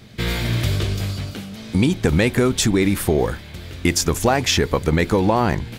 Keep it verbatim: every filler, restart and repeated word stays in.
Meet the Mako two eighty-four. It's the flagship of the Mako line